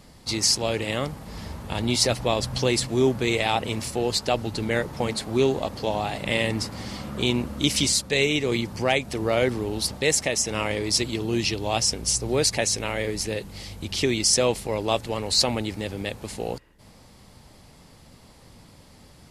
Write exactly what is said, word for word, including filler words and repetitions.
Slow down. Uh, New South Wales Police will be out in force. Double demerit points will apply, and in if you speed or you break the road rules, the best case scenario is that you lose your licence. The worst case scenario is that you kill yourself or a loved one or someone you've never met before.